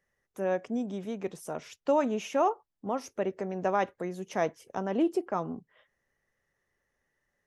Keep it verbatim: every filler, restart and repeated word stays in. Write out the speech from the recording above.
книги Виггерса. Что еще можешь порекомендовать поизучать аналитикам?